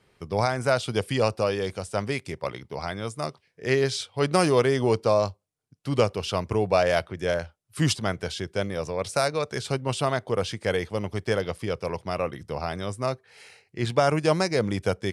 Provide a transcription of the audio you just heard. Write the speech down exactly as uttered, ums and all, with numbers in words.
a dohányzás, hogy a fiataljaik aztán végképp alig dohányoznak, és hogy nagyon régóta tudatosan próbálják ugye füstmentessé tenni az országot, és hogy most már mekkora sikereik vannak, hogy tényleg a fiatalok már alig dohányoznak, és bár ugyan megemlítették